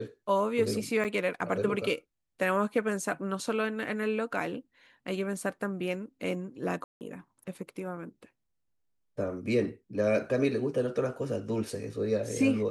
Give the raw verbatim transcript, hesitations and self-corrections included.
Obvio, sí, sí va a querer. Aparte Caleta plata. porque tenemos que pensar no solo en, en el local, hay que pensar también en la comida, efectivamente. También. La Cami le gustan harto las cosas dulces, eso ya es Sí, algo